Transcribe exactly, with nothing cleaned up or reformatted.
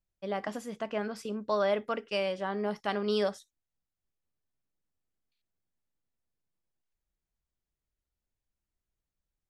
La casa se está quedando sin poder porque ya no están unidos.